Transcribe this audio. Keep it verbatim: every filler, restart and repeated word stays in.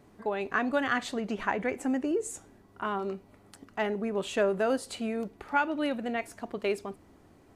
Going, I'm going to actually dehydrate some of these, um, and we will show those to you probably over the next couple days. Once